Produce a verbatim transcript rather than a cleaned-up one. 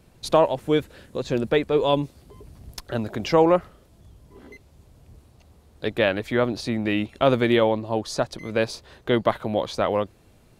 Start off with, got to turn the bait boat on and the controller. Again, if you haven't seen the other video on the whole setup of this, go back and watch that one.